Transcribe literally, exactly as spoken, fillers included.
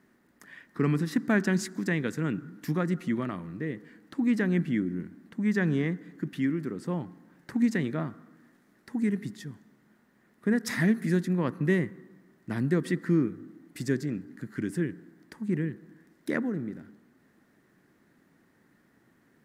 그러면서 십팔 장 십구 장에 가서는 두 가지 비유가 나오는데 토기장의 비유를 토기장이의 그 비유를 들어서 토기장이가 토기를 빚죠. 근데 잘 빚어진 것 같은데 난데없이 그 빚어진 그 그릇을 토기를 깨버립니다.